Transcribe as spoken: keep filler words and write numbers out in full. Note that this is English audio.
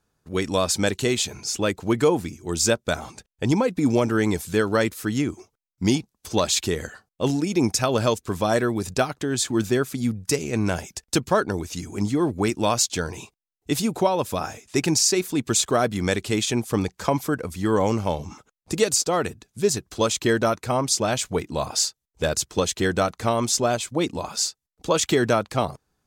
weight loss medications like Wegovy or Zepbound, and you might be wondering if they're right for you. Meet PlushCare, a leading telehealth provider with doctors who are there for you day and night to partner with you in your weight loss journey. If you qualify, they can safely prescribe you medication from the comfort of your own home. To get started, visit plushcare.com slash weight loss. That's plushcare.com slash weight loss. plushcare dot com